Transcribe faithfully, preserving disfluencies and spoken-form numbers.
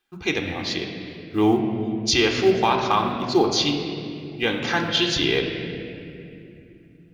沛的描写，如姐夫华堂一座亲，忍堪之节。